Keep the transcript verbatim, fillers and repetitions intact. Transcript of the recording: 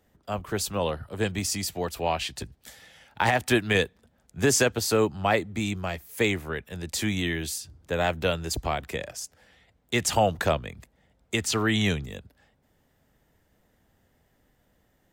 I'm Chris Miller of N B C Sports Washington. I have to admit, this episode might be my favorite in the two years that I've done this podcast. It's homecoming. It's a reunion.